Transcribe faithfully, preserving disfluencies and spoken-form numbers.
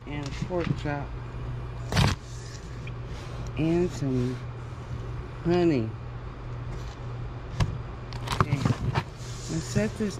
and a pork chop and some honey. Okay, let's set this